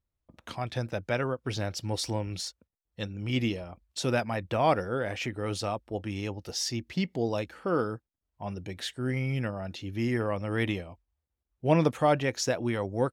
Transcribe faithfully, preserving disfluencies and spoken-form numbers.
content that better represents Muslims in the media, so that my daughter, as she grows up, will be able to see people like her on the big screen or on T V or on the radio. One of the projects that we are working